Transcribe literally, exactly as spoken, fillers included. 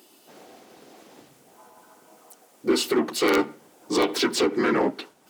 Destrukce za třicet minut.